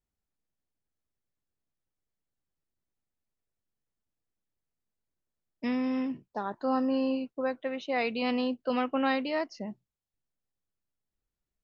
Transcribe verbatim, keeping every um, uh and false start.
উম তা তো আমি খুব একটা বেশি আইডিয়া নেই, তোমার কোনো আইডিয়া আছে?